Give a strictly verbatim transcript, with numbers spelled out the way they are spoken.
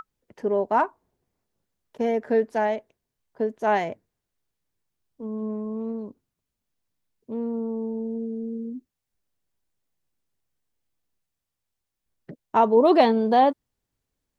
들어가? 개 글자에, 글자에. 음, 음, 아, 모르겠는데.